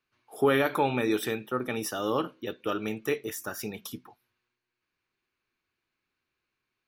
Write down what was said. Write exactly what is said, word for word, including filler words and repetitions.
Juega como mediocentro organizador y actualmente está sin equipo.